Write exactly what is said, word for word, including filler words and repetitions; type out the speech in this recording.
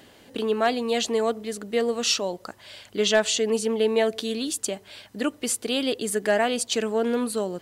принимали нежный отблеск белого шелка. Лежавшие на земле мелкие листья вдруг пестрели и загорались червонным золотом.